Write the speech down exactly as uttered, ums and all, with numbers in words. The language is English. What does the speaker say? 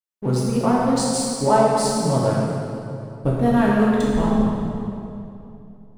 was the artist's wife's mother. But then I looked upon